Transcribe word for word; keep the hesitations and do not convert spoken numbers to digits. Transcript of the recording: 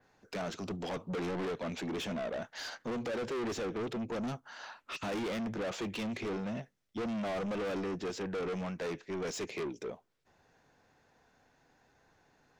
क्या आजकल तो बहुत बढ़िया बढ़िया कॉन्फ़िगरेशन आ रहा है। तो तुम पहले तो ये डिसाइड करो तुमको ना हाई एंड ग्राफिक गेम खेलने हैं या नॉर्मल वाले जैसे डोरेमोन टाइप के वैसे खेलते हो।